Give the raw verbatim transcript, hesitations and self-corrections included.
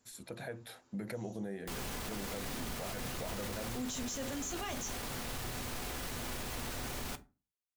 افتتحت بكام اغنيه كده، واحده واحده. Учимся танцевать.